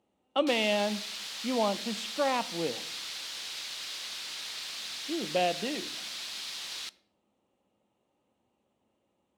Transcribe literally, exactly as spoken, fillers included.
a man you want to scrap with. He was a bad dude.